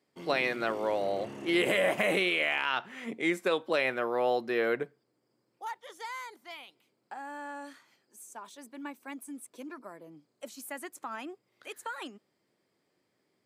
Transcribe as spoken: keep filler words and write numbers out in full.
playing the role. Yeah, yeah. He's still playing the role, dude. What does Anne think? Uh, Sasha's been my friend since kindergarten. If she says it's fine, it's fine.